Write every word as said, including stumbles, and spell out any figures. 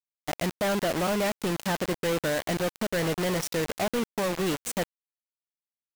and found that long-acting capitagrapor and ropiprine administered every four weeks had